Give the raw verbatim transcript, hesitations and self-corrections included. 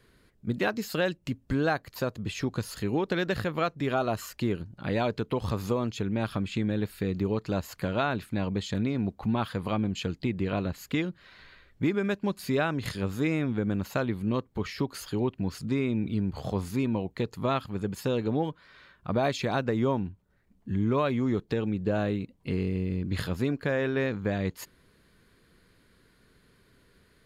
מדינת ישראל טיפלה קצת בשוק הסחירות על ידי חברת דירה להשכיר. היה את אותו חזון של מאה וחמישים אלף דירות להשכרה, לפני הרבה שנים הוקמה חברה ממשלתית דירה להשכיר, והיא באמת מוציאה מכרזים ומנסה לבנות פה שוק סחירות מוסדי עם חוזים ארוכי טווח, וזה בסדר גמור. הבעיה היא שעד היום לא היו יותר מדי אה, מכרזים כאלה, וההצ...